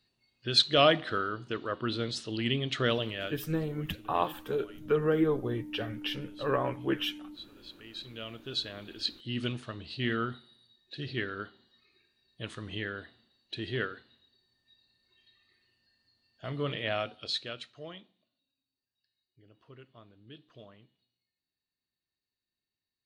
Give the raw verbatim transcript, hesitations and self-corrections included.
This guide curve that represents the leading and trailing edge is named after the railway junction around which so the spacing down at this end is even from here to here and from here to here. I'm going to add a sketch point. I'm going to put it on the midpoint